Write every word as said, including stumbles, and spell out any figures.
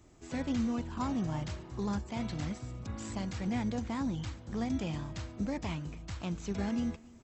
serving North Hollywood, Los Angeles, San Fernando Valley, Glendale, Burbank, and surrounding